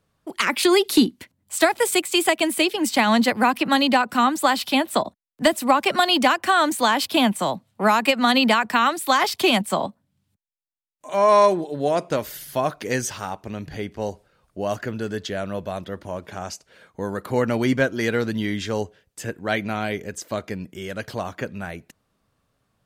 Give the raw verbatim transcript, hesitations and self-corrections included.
actually keep. Start the sixty-second savings challenge at rocketmoney.com slash cancel. That's rocketmoney.com slash cancel. rocketmoney.com slash cancel. Oh, what the fuck is happening, people? Welcome to the General Banter podcast. We're recording a wee bit later than usual. T- right now, it's fucking eight o'clock at night.